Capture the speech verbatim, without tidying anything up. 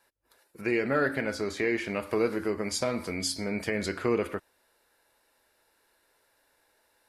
The American Association of Political Consultants maintains a code of